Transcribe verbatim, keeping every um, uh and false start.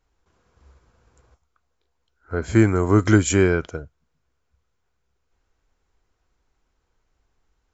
афина выключи это